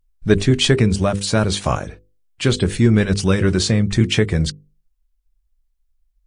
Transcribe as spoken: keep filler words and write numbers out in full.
The two chickens left satisfied. Just a few minutes later, the same two chickens